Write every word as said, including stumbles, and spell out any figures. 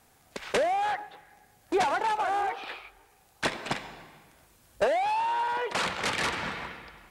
ఎవడ్రా